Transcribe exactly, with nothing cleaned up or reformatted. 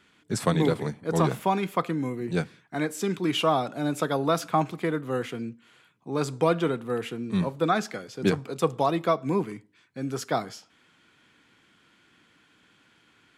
It's funny, movie. definitely. It's oh, a yeah. funny fucking movie. Yeah. And it's simply shot, and it's like a less complicated version, less budgeted version mm. of The Nice Guys. It's yeah. a it's a body cop movie in disguise.